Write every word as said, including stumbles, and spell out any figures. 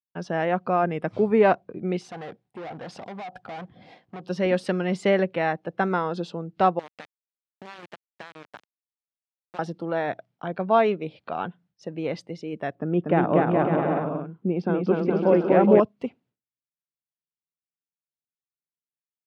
ja jakaa niitä kuvia, missä ne tilanteessa ovatkaan, mutta se ei ole semmoinen selkeä, että tämä on se sun tavoite, vaan se tulee aika vaivihkaan se viesti siitä, että mikä, mikä on, on, on niin sanotusti oikea muotti.